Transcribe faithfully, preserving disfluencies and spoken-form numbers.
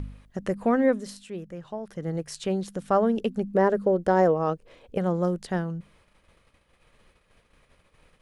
At the corner of the street, they halted and exchanged the following enigmatical dialogue in a low tone.